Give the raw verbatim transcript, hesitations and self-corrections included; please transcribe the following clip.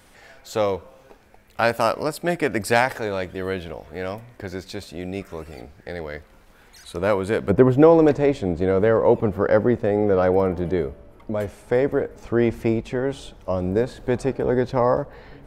So I thought, let's make it exactly like the original, you know, because it's just unique looking. Anyway, so that was it. But there was no limitations, you know, they were open for everything that I wanted to do. My favorite three features on this particular guitar